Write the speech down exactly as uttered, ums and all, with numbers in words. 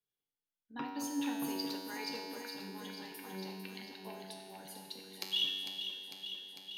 Magnuson translated a variety of works by modern Icelandic and old war subject fish.